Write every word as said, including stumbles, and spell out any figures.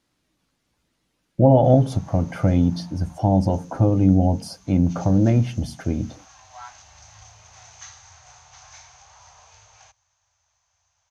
Waller also portrayed the father of Curly Watts in "Coronation Street".